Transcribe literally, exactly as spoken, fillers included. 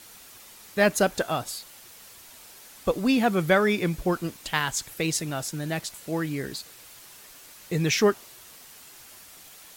That's up to us. But we have a very important task facing us in the next four years. In the short